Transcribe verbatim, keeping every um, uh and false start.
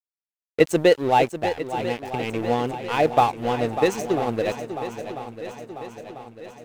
It's a bit like it's a bit, that. It's nineteen ninety-one. I bought one, and this is the one that I